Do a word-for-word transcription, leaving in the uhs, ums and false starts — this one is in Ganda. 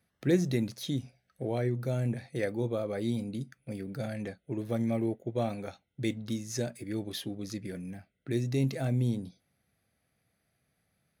Pulezidenti ki owa Uganda eyagoba abayindi mu Uganda oluvannyuma lw'okuba nga beddizza ebyobusuubuzi byonna? Pulezidenti Amin.